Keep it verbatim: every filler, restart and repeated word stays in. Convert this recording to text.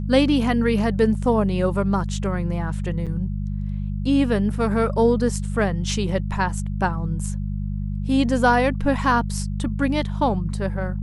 Lady Henry had been thorny over much during the afternoon. Even for her oldest friend she had passed bounds. He desired perhaps to bring it home to her.